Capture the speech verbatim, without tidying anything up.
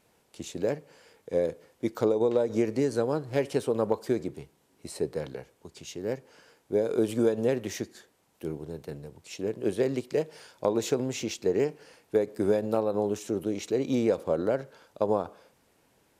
kişiler e, bir kalabalığa girdiği zaman herkes ona bakıyor gibi hissederler bu kişiler ve özgüvenler düşüktür bu nedenle bu kişilerin. Özellikle alışılmış işleri ve güvenli alan oluşturduğu işleri iyi yaparlar ama